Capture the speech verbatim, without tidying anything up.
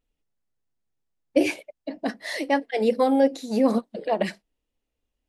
え、やっぱ日本の企業だから。